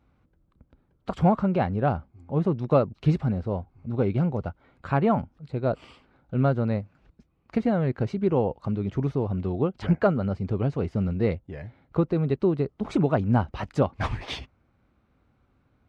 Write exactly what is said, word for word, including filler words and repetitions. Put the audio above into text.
딱 정확한 게 아니라 어디서 누가 게시판에서 누가 얘기한 거다. 가령 제가 얼마 전에 캡틴 아메리카 십일 호 감독인 조루소 감독을 잠깐 네. 만나서 인터뷰를 할 수가 있었는데 예. 그것 때문에 이제 또 이제 혹시 뭐가 있나 봤죠.